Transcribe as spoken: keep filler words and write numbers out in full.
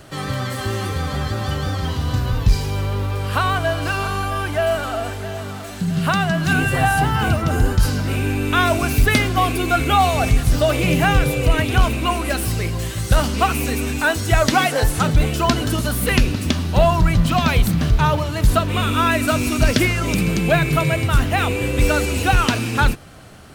Hallelujah. Hallelujah. I will sing unto the Lord, for he has triumphed gloriously. The horses and their riders have been thrown into the sea. Oh, rejoice. I will lift up my eyes up to the hills, where cometh my help, because God has